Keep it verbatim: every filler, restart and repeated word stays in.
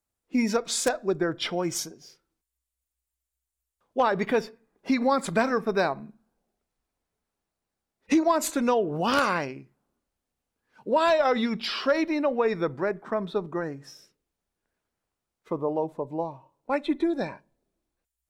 He's upset with their choices. Why? Because He wants better for them. He wants to know why. Why are you trading away the breadcrumbs of grace for the loaf of law? Why'd you do that?